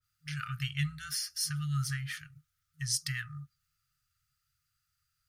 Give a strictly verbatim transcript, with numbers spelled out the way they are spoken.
The knowledge of the Indus civilization is dim.